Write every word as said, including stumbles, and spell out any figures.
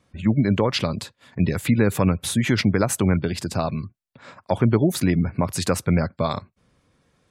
Jugend in Deutschland, in der viele von psychischen Belastungen berichtet haben. Auch im Berufsleben macht sich das bemerkbar.